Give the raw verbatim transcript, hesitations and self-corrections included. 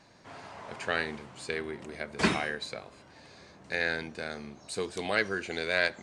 of trying to say we, we have this higher self. And um, so, so my version of that